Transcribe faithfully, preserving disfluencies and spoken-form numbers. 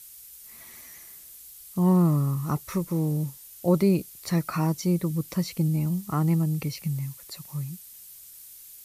어 아프고 어디 잘 가지도 못하시겠네요. 안에만 계시겠네요. 그쵸 거의?